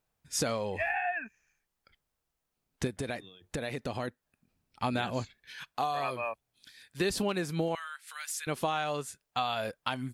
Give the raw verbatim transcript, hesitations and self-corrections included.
So yes! did did I did I hit the heart on that yes. one? Um, Bravo. This one is more for us cinephiles. Uh, I'm